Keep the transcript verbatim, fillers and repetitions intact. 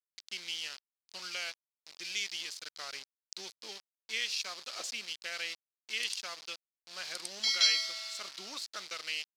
ਕੀਨੀਆਂ ਸੁਣ ਲੈ ਦਿੱਲੀ ਦੀ ਇਹ ਸਰਕਾਰੀ। ਦੋਸਤੋ ਇਹ ਸ਼ਬਦ ਅਸੀਂ ਨਹੀਂ ਕਹਿ ਰਹੇ, ਇਹ ਸ਼ਬਦ ਮਹਿਰੂਮ ਗਾਇਕ ਸਰਦੂਲ ਸਿਕੰਦਰ ਨੇ